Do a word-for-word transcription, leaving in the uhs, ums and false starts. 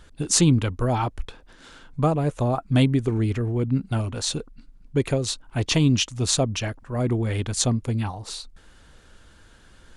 It seemed abrupt, but I thought maybe the reader wouldn't notice it, because I changed the subject right away to something else.